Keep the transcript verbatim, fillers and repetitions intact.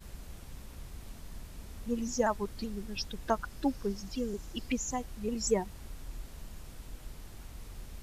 Нельзя вот именно, что так тупо сделать и писать нельзя.